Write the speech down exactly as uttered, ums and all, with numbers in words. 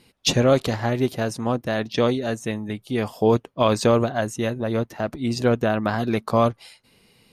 چرا که هر یک از ما در جایی از زندگی خود آزار و اذیت و یا تبعیض را در محل کار